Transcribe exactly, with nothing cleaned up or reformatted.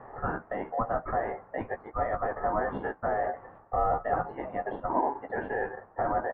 是美国呢派那个机关员来台湾是在呃两千年的时候，也就是台湾的